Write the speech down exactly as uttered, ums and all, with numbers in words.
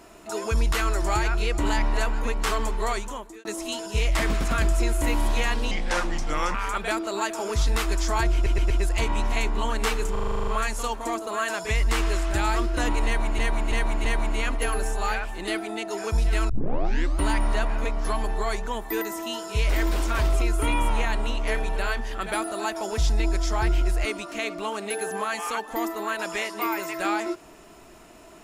With me down the ride, get blacked up, quick drum McGraw. You gon' f this heat, yeah, every time. ten six, yeah, I need every done. I'm about the life, I wish a nigga try. It's A B K blowing niggas mind, so cross the line, I bet niggas die. I'm thugging every day, every day, every day, every day. I'm down the slide, and every nigga with me down the blacked up, quick drum McGraw. You gon' feel this heat, yeah, every time. ten six, yeah, I need every dime. I'm about the life, I wish a nigga try. It's A B K blowing niggas mind, so cross the line, I bet niggas die.